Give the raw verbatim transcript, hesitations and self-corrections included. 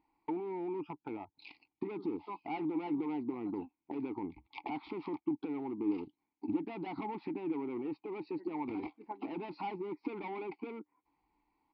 উনষাট টাকা, ঠিক আছে, একদম একদম একদম একদম। এই দেখুন একশো সত্তর টাকার মধ্যে পেয়ে যাবেন, যেটা দেখাবো সেটাই দেবো। দেখুন স্টকের শেষ নেই আমাদের, এটা সাইজ এক্সেল, ডবল এক্সেল,